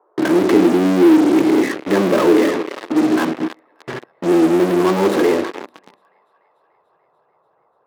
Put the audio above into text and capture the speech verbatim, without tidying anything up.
الأماكن دي جامدة أوي يعني، من من المناظر يعني.